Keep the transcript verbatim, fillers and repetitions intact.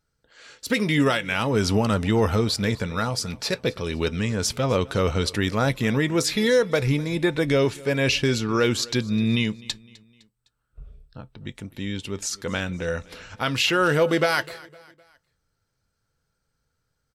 Speaking to you right now is one of your hosts, Nathan Rouse, and typically with me is fellow co-host Reed Lackey. And Reed was here, but he needed to go finish his roasted newt. Not to be confused with Scamander. I'm sure he'll be back.